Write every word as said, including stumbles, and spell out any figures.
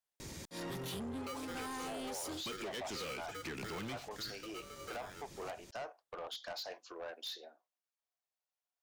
Va aconseguir gran popularitat però escassa influència.